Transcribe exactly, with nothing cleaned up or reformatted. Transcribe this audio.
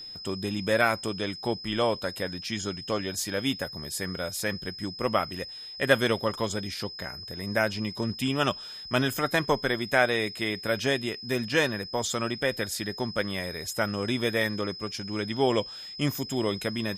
deliberato del copilota che ha deciso di togliersi la vita, come sembra sempre più probabile, è davvero qualcosa di scioccante. Le indagini continuano, ma nel frattempo, per evitare che tragedie del genere possano ripetersi, le compagnie aeree stanno rivedendo le procedure di volo. In futuro in cabina